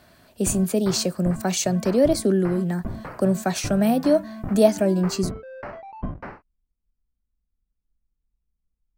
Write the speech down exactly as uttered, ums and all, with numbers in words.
e si inserisce con un fascio anteriore sull'ulna, con un fascio medio dietro all'incisura.